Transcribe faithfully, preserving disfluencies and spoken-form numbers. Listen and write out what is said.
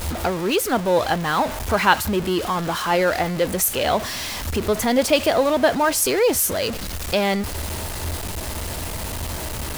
a reasonable amount, perhaps maybe on the higher end of the scale, people tend to take it a little bit more seriously. And